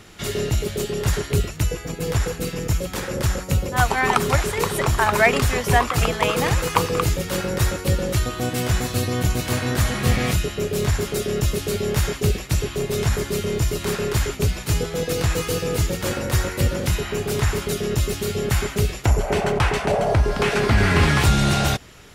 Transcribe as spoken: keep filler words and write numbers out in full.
Uh, we're on horses, uh, riding through Santa Elena.